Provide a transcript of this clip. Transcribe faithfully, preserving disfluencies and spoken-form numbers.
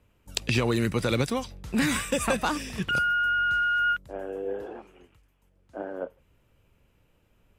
J'ai envoyé mes potes à l'abattoir. Sympa. euh, euh,